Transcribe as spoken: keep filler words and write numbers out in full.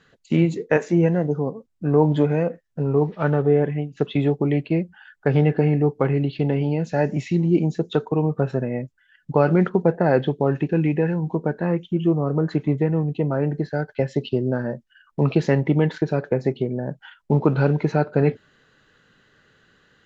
चीज ऐसी है ना, देखो, लोग जो है, लोग अनअवेयर हैं इन सब चीजों को लेके। कहीं ना कहीं लोग पढ़े लिखे नहीं है, शायद इसीलिए इन सब चक्करों में फंस रहे हैं। गवर्नमेंट को पता है, जो पॉलिटिकल लीडर है उनको पता है कि जो नॉर्मल सिटीजन है उनके माइंड के साथ कैसे खेलना है, उनके सेंटिमेंट्स के साथ कैसे खेलना है, उनको धर्म के साथ कनेक्ट।